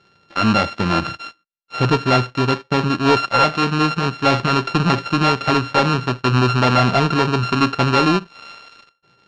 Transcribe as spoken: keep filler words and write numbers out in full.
anders gemacht. Ich hätte vielleicht direkt in die U S A gehen müssen und vielleicht meine Kindheitsfinger in Kalifornien verbringen müssen, bei meinem Onkel und im Silicon Valley.